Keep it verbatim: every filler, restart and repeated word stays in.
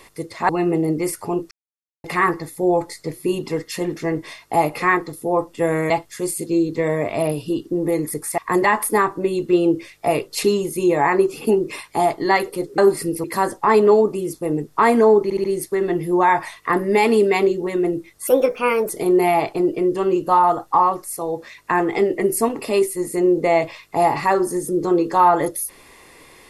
the type of women in this country can't afford to feed their children, uh, can't afford their electricity, their uh, heating bills, et cetera. And that's not me being uh, cheesy or anything uh, like it, thousands, because I know these women. I know these women who are, and many, many women, single parents in uh, in, in Donegal also, and in, in some cases in the uh, houses in Donegal, it's